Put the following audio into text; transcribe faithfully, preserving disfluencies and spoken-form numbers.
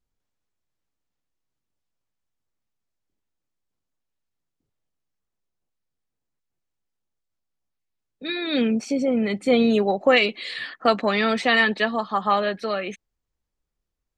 嗯，谢谢你的建议，我会和朋友商量之后好好的做一